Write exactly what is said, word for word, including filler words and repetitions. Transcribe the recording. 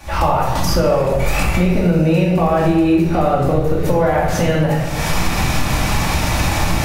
hot. So making the main body, uh, both the thorax and the